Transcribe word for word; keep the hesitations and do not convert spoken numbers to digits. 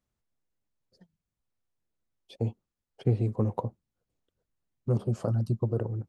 Sí, sí, sí, conozco. No soy fanático, pero bueno.